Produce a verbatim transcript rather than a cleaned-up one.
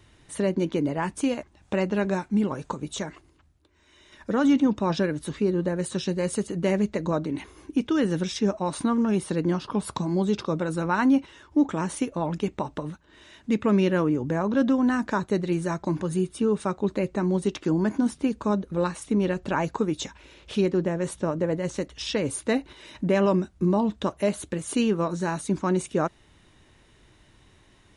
srednje generacije Predraga Milojkovića. Rođen je u Požarevcu hiljadu devetsto šezdeset devete. godine i tu je završio osnovno i srednjoškolsko muzičko obrazovanje u klasi Olge Popov. Diplomirao je u Beogradu na katedri za kompoziciju Fakulteta muzičke umetnosti kod Vlastimira Trajkovića hiljadu devetsto devedeset šeste. delom Molto espressivo za simfonijski orkestar